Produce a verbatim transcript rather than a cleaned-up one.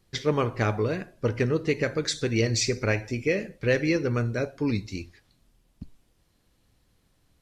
És remarcable perquè no té cap experiència pràctica prèvia de mandat polític.